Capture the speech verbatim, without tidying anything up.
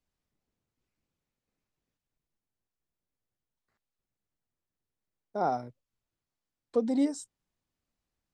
Ah, poderia.